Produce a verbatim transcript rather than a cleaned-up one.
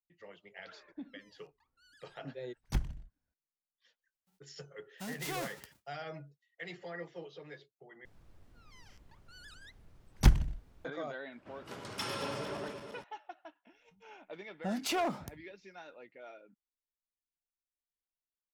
it drives me absolutely mental. But so anyway, um, any final thoughts on this before we move? I think it's very important. I think it's very important. Have you guys seen that, like, uh,